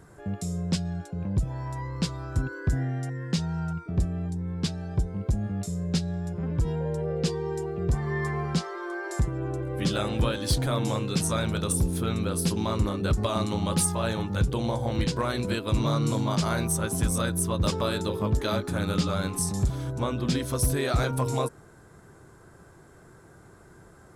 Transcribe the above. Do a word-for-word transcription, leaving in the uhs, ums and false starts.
Wie langweilig kann man denn sein, wäre das ein Film, wärst du Mann an der Bahn Nummer zwei und dein dummer Homie Brian wäre Mann Nummer eins. Heißt, ihr seid zwar dabei, doch habt gar keine Lines. Mann, du lieferst hier einfach mal